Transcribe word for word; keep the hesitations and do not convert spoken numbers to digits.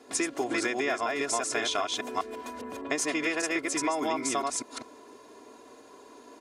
Utile pour vous aider à remplir certaines tâches. Inscrivez respectivement aux lignes cent